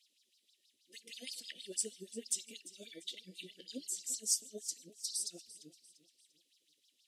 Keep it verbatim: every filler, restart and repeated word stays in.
The guy thought he was a lunatic at large and made an unsuccessful attempt to stop them.